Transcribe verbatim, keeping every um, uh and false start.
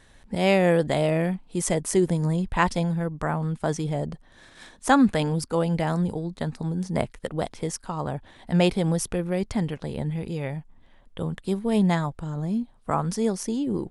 "There, there," he said soothingly, patting her brown fuzzy head. Something was going down the old gentleman's neck that wet his collar, and made him whisper very tenderly in her ear, "Don't give way now, Polly. Phronsie'll see you."